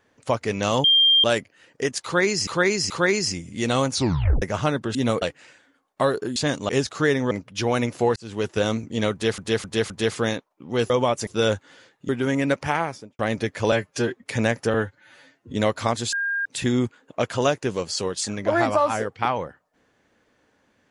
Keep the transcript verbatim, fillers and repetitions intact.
fucking know. Like, it's crazy, crazy, crazy, you know? And so, like, one hundred percent, you know, like, are like, is creating, joining forces with them, you know, different, different, different, different with robots like the we're doing in the past and trying to collect, to connect our, you know, conscious to a collective of sorts and to go have a also, higher power.